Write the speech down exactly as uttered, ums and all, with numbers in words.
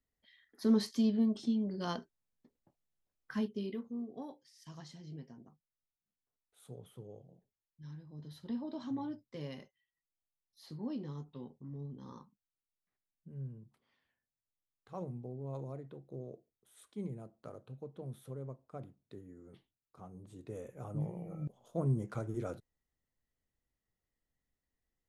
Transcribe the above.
そのスティーブン・キングが書いている本を探し始めたんだ。そうそなるほど。それほどハう。うマるっん。てすごいなと思うな。うん。多分僕は割とこう好きになったらとことんそればっかりっていう感じで、あうのん。本に限らず